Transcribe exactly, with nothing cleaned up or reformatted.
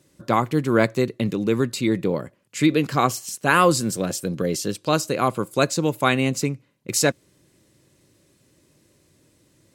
doctor-directed and delivered to your door. Treatment costs thousands less than braces, plus they offer flexible financing, except